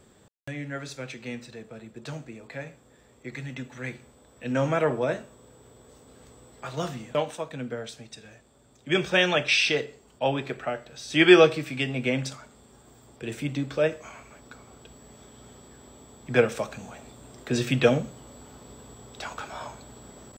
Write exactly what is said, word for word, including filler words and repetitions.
I know you're nervous about your game today, buddy, but don't be, okay? You're gonna do great. And no matter what, I love you. Don't fucking embarrass me today. You've been playing like shit all week at practice, so you'll be lucky if you get any game time. But if you do play, oh my God, you better fucking win. Because if you don't, don't come home.